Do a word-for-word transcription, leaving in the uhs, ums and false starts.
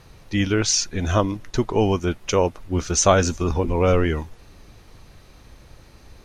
dealers in Hamm took over the job with a sizable honorarium.